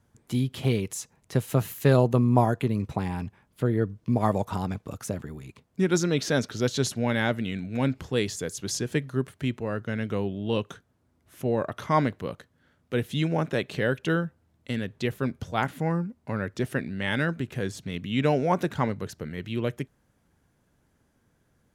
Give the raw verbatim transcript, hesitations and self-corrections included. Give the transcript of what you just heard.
D. Cates to fulfill the marketing plan for your Marvel comic books every week. Yeah, it doesn't make sense because that's just one avenue and one place that specific group of people are going to go look for a comic book. But if you want that character in a different platform or in a different manner, because maybe you don't want the comic books, but maybe you like the